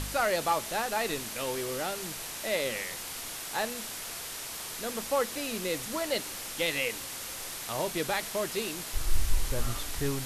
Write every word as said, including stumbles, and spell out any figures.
Sorry about that, I didn't know we were on air. And number fourteen is Win It. Get in. I hope you're back fourteen. seventy-two